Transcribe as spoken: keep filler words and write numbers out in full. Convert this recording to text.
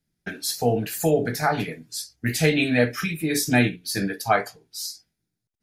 formed four battalions, retaining their previous names in the titles.